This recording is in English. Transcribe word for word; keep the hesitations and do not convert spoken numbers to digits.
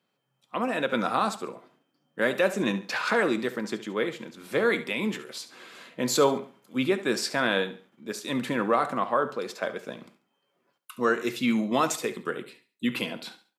I'm going to end up in the hospital, right? That's an entirely different situation. It's very dangerous. And so we get this kind of, this in between a rock and a hard place type of thing, where if you want to take a break, you can't.